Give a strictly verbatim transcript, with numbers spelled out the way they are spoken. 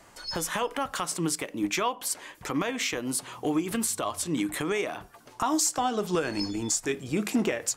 has helped our customers get new jobs, promotions, or even start a new career. Our style of learning means that you can get